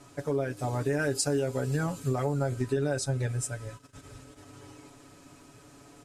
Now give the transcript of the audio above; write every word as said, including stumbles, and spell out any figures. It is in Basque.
Karakola eta barea etsaiak baino lagunak direla esan genezake.